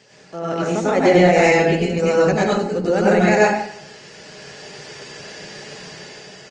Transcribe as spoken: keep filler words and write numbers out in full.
uh, iseng aja kayak bikin film kan waktu kebetulan mereka